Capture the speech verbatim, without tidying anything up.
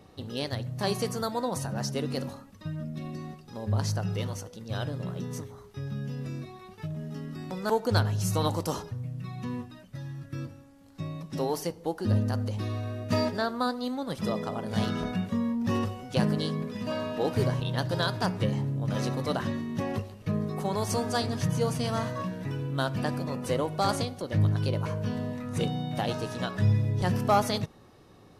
見えない大切なものを探してるけど、伸ばした手の先にあるのはいつもこんな僕ならいっそのこと、どうせ僕がいたって何万人もの人は変わらない。逆に僕がいなくなったって同じことだ。この存在の必要性は全くの ゼロパーセント でもなければ絶対的な ひゃくパーセント